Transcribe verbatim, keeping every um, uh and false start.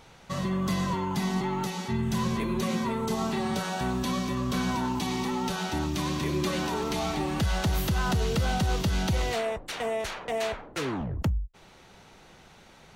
You make me wanna, you make me wanna fall in love, yeah.